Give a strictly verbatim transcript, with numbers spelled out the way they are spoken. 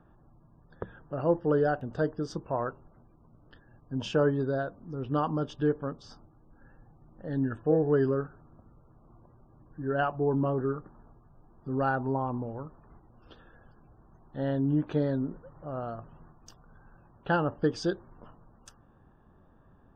But hopefully I can take this apart and show you that there's not much difference in your four-wheeler, your outboard motor, the ride lawnmower, and you can uh, kind of fix it